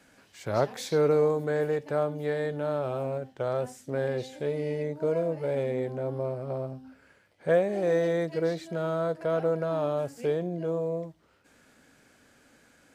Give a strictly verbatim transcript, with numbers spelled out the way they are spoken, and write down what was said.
Shakshuru militam yena tasmai Shri Gurave Namaha. Hey Krishna Karuna Sindhu